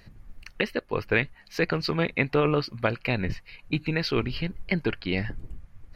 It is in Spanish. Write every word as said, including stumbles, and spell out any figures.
Este postre se consume en todos los Balcanes y tiene su origen en Turquía.